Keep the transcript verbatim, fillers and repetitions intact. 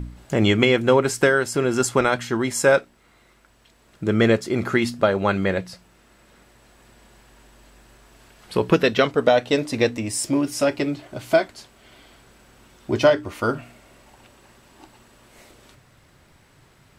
And you may have noticed there, as soon as this one actually reset, the minutes increased by one minute. So I'll put that jumper back in to get the smooth second effect, which I prefer.